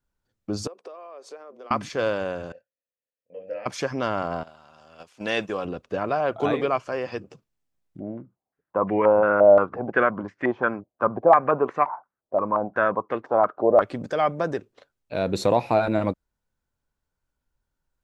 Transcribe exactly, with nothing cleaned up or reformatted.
بالضبط آه، أصل إحنا ما إمم. بنلعبش ما بنلعبش إحنا في نادي والّا بتاع، لأ كلّه أيوه. بيلعب في أي حتّة. إمم. طب وبتحب تلعب بلاي ستيشن؟ طب بتلعب بادل صح؟ طالما أنت بطّلت تلعب كورة أكيد بتلعب بادل. آآ بصراحة أنا ما